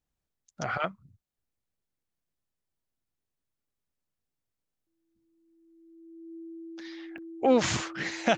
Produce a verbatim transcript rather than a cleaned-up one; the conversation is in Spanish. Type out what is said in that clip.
Ajá. Uf.